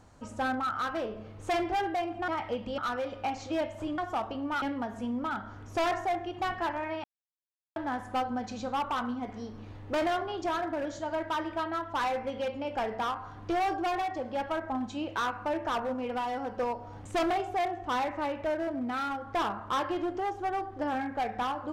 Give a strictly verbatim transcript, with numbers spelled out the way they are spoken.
વિસ્તારમાં આવેલ સેન્ટ્રલ બેંકના એટીએમ આવેલ એચડીએફસી ના શોપિંગ મશીનમાં શોર્ટ સર્કિટના કારણે નાસભાગ મચી જવા પામી હતી। બનાવની જાણ ભરૂચ નગરપાલિકાના ફાયર બ્રિગેડને કરતા તેઓ દ્વારા જગ્યા પર પહોંચી આગ પર કાબુ મેળવાયો હતો। સમયસર ફાયર ફાઇટરો ના આવતા આગે રુદ્ર સ્વરૂપ ધારણ કરતા